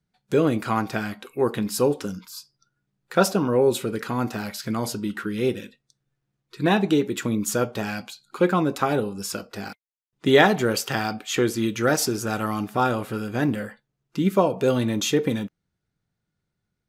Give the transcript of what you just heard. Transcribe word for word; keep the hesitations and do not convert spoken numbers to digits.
billing contact, or consultants. Custom roles for the contacts can also be created. To navigate between subtabs, click on the title of the subtab. The Address tab shows the addresses that are on file for the vendor. Default billing and shipping